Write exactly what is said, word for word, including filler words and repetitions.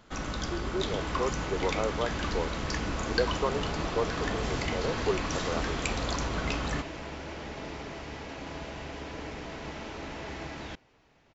বিভিন্ন অক্ষৰত ব্যৱহাৰ হোৱা কিবোৰ্ড ইলেক্ট্ৰনিক কিবোৰ্ডসমূহ নিৰ্ণয়েৰে পৰীক্ষা কৰা হৈছে।